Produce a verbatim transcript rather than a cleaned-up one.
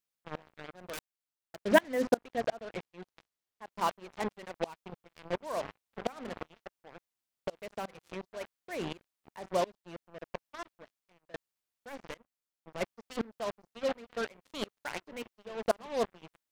representatives, but because other issues have caught the attention of Washington and the world, predominantly, of course, focused on issues like trade, as well as geopolitical conflict. And the president, who likes to see himself as deal maker in chief, tries to make deals on all of these